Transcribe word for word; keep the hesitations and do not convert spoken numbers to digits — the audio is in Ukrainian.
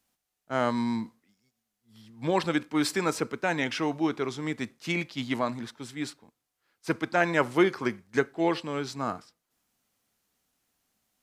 ем, можна відповісти на це питання, якщо ви будете розуміти тільки євангельську звістку. Це питання виклик для кожного з нас.